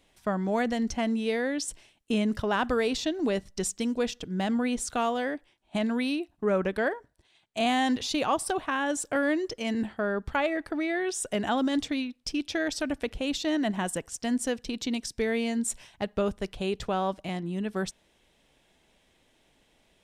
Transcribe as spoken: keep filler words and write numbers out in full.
For more than ten years, in collaboration with distinguished memory scholar Henry Roediger. And she also has earned in her prior careers an elementary teacher certification and has extensive teaching experience at both the K twelve and university.